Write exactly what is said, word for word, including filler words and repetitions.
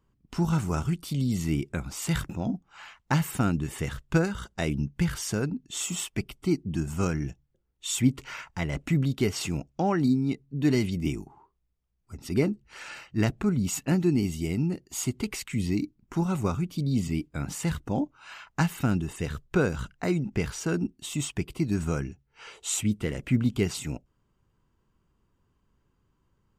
pour avoir utilisé un serpent afin de faire peur à une personne suspectée de vol, suite à la publication en ligne de la vidéo. Once again, la police indonésienne s'est excusée pour avoir utilisé un serpent afin de faire peur à une personne suspectée de vol, suite à la publication